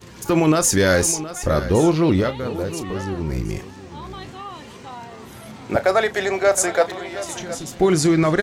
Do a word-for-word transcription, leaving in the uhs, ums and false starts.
Тому на связь. Продолжил я гадать с позывными. На канале пеленгации, который я сейчас использую, навряд